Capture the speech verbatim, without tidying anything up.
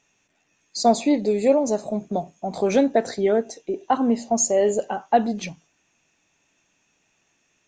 S'ensuivent de violents affrontements entre jeunes patriotes et armée française à Abidjan.